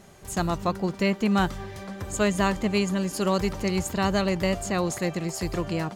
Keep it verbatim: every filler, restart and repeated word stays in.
Sama fakultetima svoje zahteve iznali su roditelji stradale dece, a usledili su i drugi apeli.